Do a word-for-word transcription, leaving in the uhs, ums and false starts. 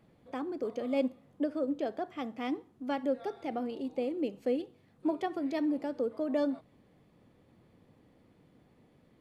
tám mươi tuổi trở lên được hưởng trợ cấp hàng tháng và được cấp thẻ bảo hiểm y tế miễn phí. một trăm phần trăm người cao tuổi cô đơn